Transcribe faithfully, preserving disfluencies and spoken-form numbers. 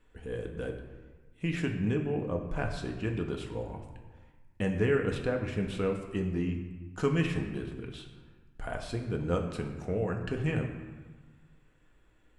head that he should nibble a passage into this loft and there establish himself in the commission business, passing the nuts and corn to him.